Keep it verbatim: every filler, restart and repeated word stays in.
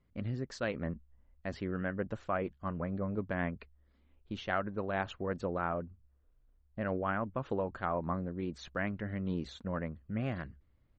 In his excitement, as he remembered the fight on Waingunga Bank, he shouted the last words aloud, and a wild buffalo cow among the reeds sprang to her knees, snorting, "Man!"